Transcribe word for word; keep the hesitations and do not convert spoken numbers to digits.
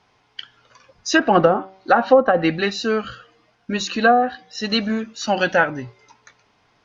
Cependant, la faute à des blessures musculaires, ses débuts sont retardés.